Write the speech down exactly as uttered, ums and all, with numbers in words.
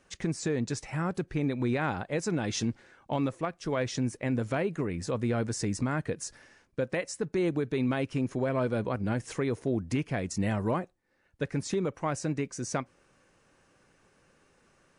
concern just how dependent we are as a nation on the fluctuations and the vagaries of the overseas markets. But that's the bed we've been making for well over, I don't know, three or four decades now, right? The consumer price index is something